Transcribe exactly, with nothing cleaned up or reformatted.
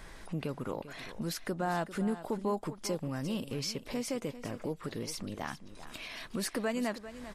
공격으로 모스크바 브누코보 국제공항이 일시 폐쇄됐다고 보도했습니다. 모스크바는, 앞,